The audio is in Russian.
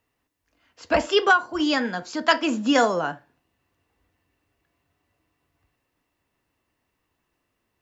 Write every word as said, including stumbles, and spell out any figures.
Спасибо, охуенно, все так и сделала.